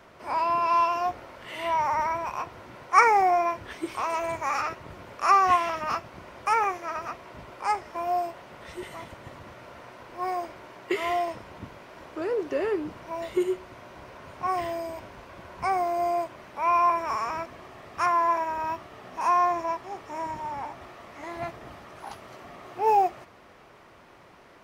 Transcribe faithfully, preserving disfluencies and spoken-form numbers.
Well done.